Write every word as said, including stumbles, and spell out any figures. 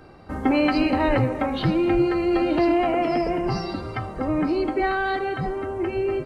मेरी हर खुशी है तू ही प्यार तू ही